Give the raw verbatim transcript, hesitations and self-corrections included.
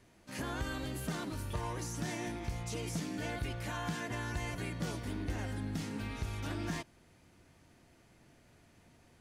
Coming from a forest land, chasing every car down every broken avenue.